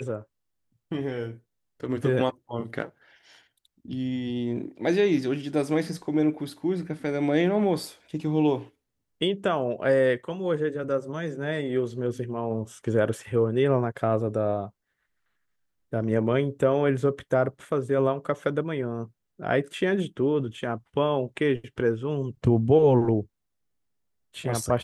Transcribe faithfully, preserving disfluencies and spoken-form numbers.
Exato. Também tô com É. uma fome, cara. E... Mas e aí, hoje Dia das Mães, vocês comeram cuscuz no café da manhã e no almoço? O que que rolou? Então, é, como hoje é Dia das Mães, né, e os meus irmãos quiseram se reunir lá na casa da, da minha mãe, então eles optaram por fazer lá um café da manhã. Aí tinha de tudo, tinha pão, queijo, presunto, bolo, tinha Nossa,